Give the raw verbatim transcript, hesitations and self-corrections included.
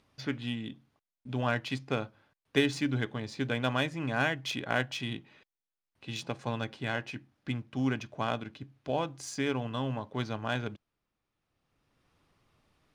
Isso de, de um artista ter sido reconhecido, ainda mais em arte, arte que a gente está falando aqui, arte, pintura de quadro, que pode ser ou não uma coisa mais